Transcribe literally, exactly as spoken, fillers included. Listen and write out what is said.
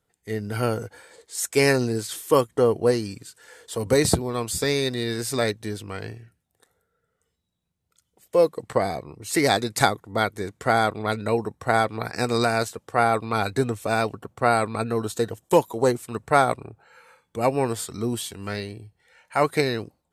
in her scandalous, fucked up ways. So basically what I'm saying is, it's like this, man. Fuck a problem. See, I did talk about this problem. I know the problem. I analyze the problem. I identify with the problem. I know to stay the fuck away from the problem. But I want a solution, man. How can